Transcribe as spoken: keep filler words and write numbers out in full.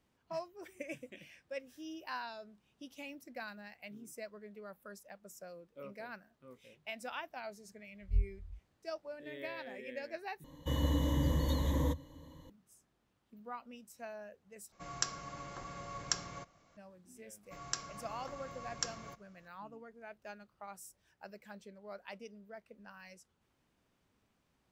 Hopefully. But he um, he came to Ghana and he said we're going to do our first episode okay. in Ghana. Okay. And so I thought I was just going to interview dope women yeah, in Ghana, yeah, you know, because that's... He brought me to this... No existed. Yeah. And so all the work that I've done with women and all the work that I've done across uh, the country and the world, I didn't recognize